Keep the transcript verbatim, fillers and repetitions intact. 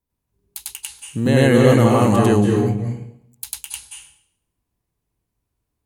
mẹ́rin lọ́nà márùn-ún jẹ́ ogún.